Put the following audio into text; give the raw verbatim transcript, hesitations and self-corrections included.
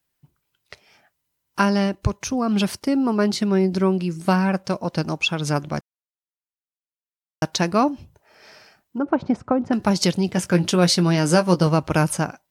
Ale poczułam, że w tym momencie, mojej drogi, warto o ten obszar zadbać. Dlaczego? No właśnie z końcem października skończyła się moja zawodowa praca